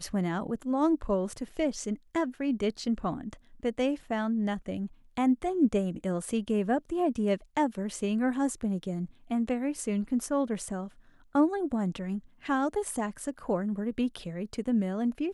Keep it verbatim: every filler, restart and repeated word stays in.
went out with long poles to fish in every ditch and pond, but they found nothing. And then Dame Ilse gave up the idea of ever seeing her husband again, and very soon consoled herself, only wondering how the sacks of corn were to be carried to the mill in future.